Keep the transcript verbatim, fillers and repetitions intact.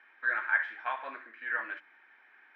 We're gonna actually hop on the computer. I'm gonna